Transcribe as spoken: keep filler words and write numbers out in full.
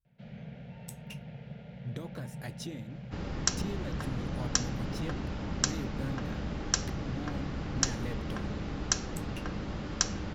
Dorcas Aceng tye lacul ot mogo cik me Uganda mon me aleb tong.